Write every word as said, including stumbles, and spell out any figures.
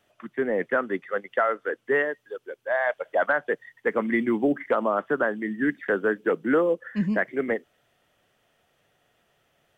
poutine interne des chroniqueurs vedettes, blablabla, parce qu'avant, c'était, c'était comme les nouveaux qui commençaient dans le milieu qui faisaient ce job-là. Mm-hmm. Fait que là, mais...